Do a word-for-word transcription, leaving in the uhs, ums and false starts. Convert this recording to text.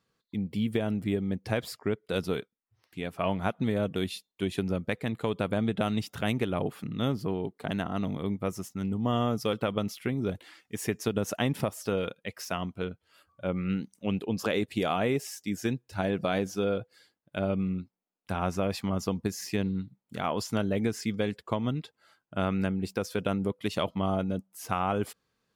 in die werden wir mit TypeScript, also die Erfahrung hatten wir ja durch, durch unseren Backend-Code, da wären wir da nicht reingelaufen, ne? So, keine Ahnung, irgendwas ist eine Nummer, sollte aber ein String sein. Ist jetzt so das einfachste Example. Ähm, und unsere A P Is, die sind teilweise ähm, da, sag ich mal, so ein bisschen ja aus einer Legacy-Welt kommend, ähm, nämlich, dass wir dann wirklich auch mal eine Zahl